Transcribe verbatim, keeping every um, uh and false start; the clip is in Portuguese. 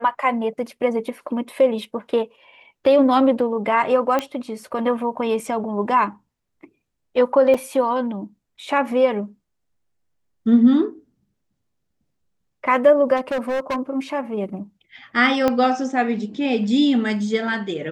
uma caneta de presente, eu fico muito feliz, porque tem o nome do lugar e eu gosto disso. Quando eu vou conhecer algum lugar, eu coleciono chaveiro. Uhum. Cada lugar que eu vou, eu compro um chaveiro. Ah, eu gosto, sabe de quê? De imã de geladeira.